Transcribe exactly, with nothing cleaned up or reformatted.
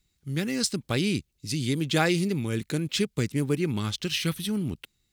مےٚ نے ٲس نہٕ پیی ز ییمہِ جایہ ہٕنٛدۍ مٲلکن چھ پٔتمہ ؤریہ ماسٹر شف زیوٗنمت۔